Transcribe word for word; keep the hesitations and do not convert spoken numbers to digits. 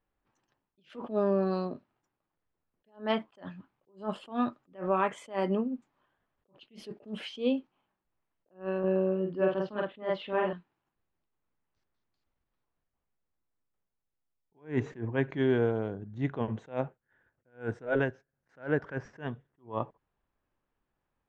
Il faut qu'on permette aux enfants d'avoir accès à nous pour qu'ils puissent se confier euh, de la façon la plus naturelle. Oui, c'est vrai que euh, dit comme ça, euh, ça allait être, ça allait être très simple, tu vois.